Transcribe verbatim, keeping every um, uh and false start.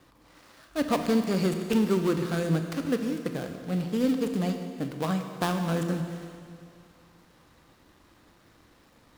I popped into his Inglewood home a couple of years ago when he and his mate and wife, Val Mosen,